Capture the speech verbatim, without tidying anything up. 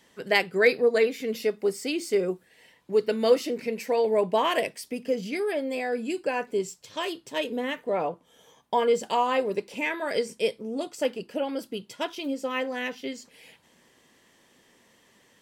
that great relationship with Sisu with the motion control robotics, because you're in there, you got this tight, tight macro on his eye where the camera is, it looks like it could almost be touching his eyelashes.